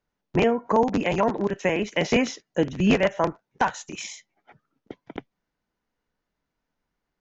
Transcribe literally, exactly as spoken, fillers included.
Mail Kobe en Jan oer it feest en sis: it wie wer fantastysk.